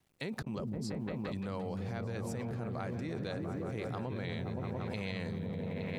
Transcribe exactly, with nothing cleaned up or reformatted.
income levels, you know, have that same kind of idea that, hey, I'm a man and